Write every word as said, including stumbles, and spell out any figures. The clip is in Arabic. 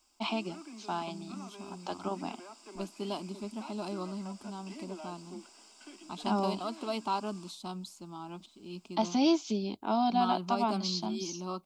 حاجة، فيعني مش مع التجربة يعني. بس لأ دي فكرة حلوة أوي والله ممكن أعمل كده فعلًا، عشان كمان اه قُلت بقى يتعرّض للشمس ما أعرفش إيه كده، أساسي اه لا مع لا طبعا الفيتامين دي اللي الشمس. هو